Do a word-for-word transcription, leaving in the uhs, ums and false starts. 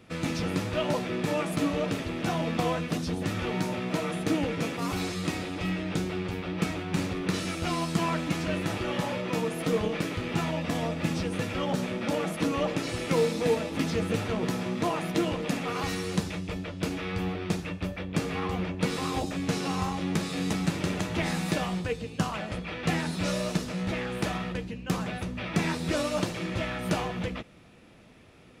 No more school, no more teachers, no more school, come on. No more teachers and no more school. No more teachers and no more school. No more teachers and no more school, come on. Come on, come on, come on. Can't stop making noise, faster. Can't stop making noise, faster. Can't stop making